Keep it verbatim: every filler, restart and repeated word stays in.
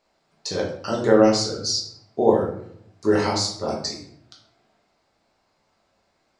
to Angarasas or Brihaspati.